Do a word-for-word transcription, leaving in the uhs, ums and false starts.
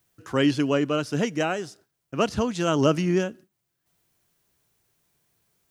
crazy way, but I said, hey, guys, have I told you that I love you yet?